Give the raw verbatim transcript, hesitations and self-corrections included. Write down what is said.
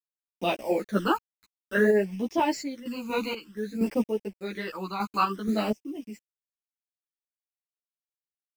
var ortada. Ee, bu tarz şeyleri böyle gözümü kapatıp böyle odaklandığımda aslında his